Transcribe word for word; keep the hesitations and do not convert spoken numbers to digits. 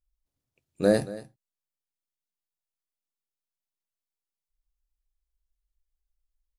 né?